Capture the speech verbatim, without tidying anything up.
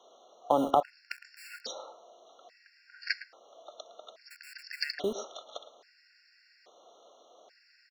on up